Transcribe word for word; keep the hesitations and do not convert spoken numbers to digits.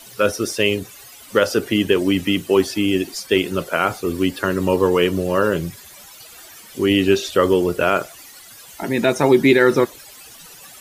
that's the same recipe that we beat Boise State in the past, was we turned them over way more, and we just struggled with that. I mean, that's how we beat Arizona.